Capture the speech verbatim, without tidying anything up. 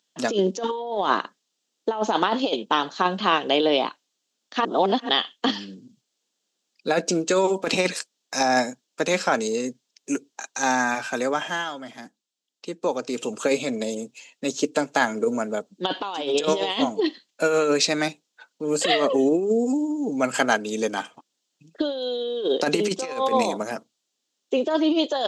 จิงโจ้อะเราสามารถเห็นตามข้างทางได้เลยอะข้างโน้นน่ะแล้วจิงโจ้ประเทศอ่าประเทศเขานี้อ่าเขาเรียกว่าห้าวไหมฮะที่ปกติผมเคยเห็นในในคลิปต่างๆดูเหมือนแบบมาต่อยใช่ไหมเออใช่ไหมรู้สึกว่าอู้มันขนาดนี้เลยนะคือตอนที่พี่เจอเป็นยังไงบ้างครับจิงโจ้ที่พี่เจอ